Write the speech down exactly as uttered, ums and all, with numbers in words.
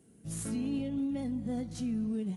Seeing meant that you would